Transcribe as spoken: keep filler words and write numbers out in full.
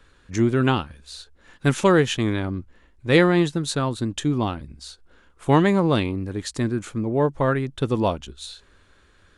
drew their knives, and flourishing them, they arranged themselves in two lines, forming a lane that extended from the war party to the lodges.